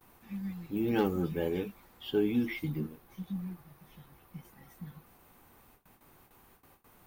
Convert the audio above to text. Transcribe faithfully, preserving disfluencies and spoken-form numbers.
You know her better, so you should do it.